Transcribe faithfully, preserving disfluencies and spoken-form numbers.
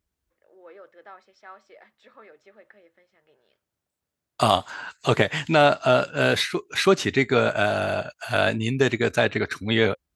我有得到一些消息，之后有机会可以分享给您。啊 ，OK， 那呃呃说说起这个呃呃您的这个在这个从业